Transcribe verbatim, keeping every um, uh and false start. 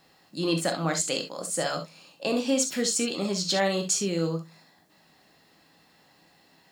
you need something more stable. So in his pursuit, in his journey to